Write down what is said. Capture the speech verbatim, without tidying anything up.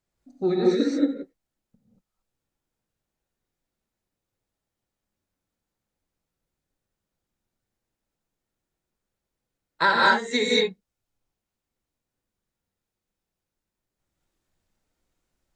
Uy, ah, sí, sí.